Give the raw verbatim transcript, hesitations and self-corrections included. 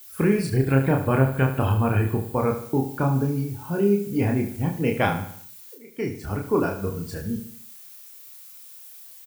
Fridge भित्रका बरफका तहमा रहेको परत उक्काउँदै हरेक बिहानी फ्याँक्ने काम निकै झर्को लाग्दो हुन्छ नि।